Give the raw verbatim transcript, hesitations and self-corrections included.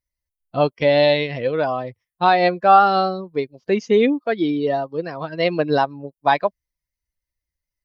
Ô kê, hiểu rồi. Thôi em có việc một tí xíu, có gì, à, bữa nào anh em mình làm một vài cốc